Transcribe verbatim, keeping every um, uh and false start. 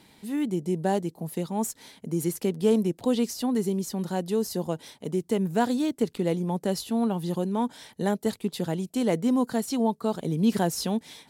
vu des débats, des conférences, des escape games, des projections, des émissions de radio sur des thèmes variés tels que l'alimentation, l'environnement, l'interculturalité, la démocratie ou encore les migrations.